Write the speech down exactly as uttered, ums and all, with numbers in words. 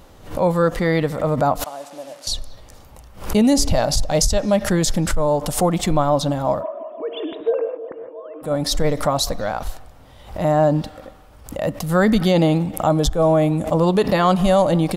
over a period of, of about five minutes. In this test, I set my cruise control to forty-two miles an hour, which is going straight across the graph. And at the very beginning, I was going a little bit downhill, and you could